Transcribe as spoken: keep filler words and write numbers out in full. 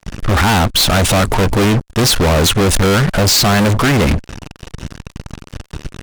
Perhaps, I thought quickly, this was, with her, a sign of greeting.